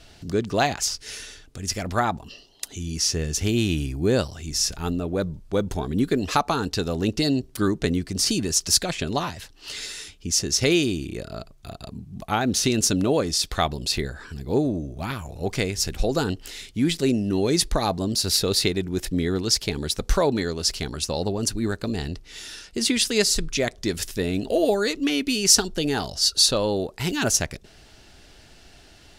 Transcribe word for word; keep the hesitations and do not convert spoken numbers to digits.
good glass. But he's got a problem. He says, hey, Will, he's on the web, web forum. And you can hop on to the LinkedIn group and you can see this discussion live. He says, hey, uh, uh, I'm seeing some noise problems here. And I go, oh, wow, okay. I said, hold on. Usually noise problems associated with mirrorless cameras, the pro mirrorless cameras, all the ones we recommend, is usually a subjective thing, or it may be something else. So hang on a second.